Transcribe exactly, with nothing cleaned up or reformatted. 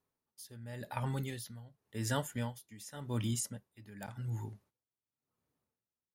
Se mêlent harmonieusement les influences du symbolisme et de l'Art nouveau.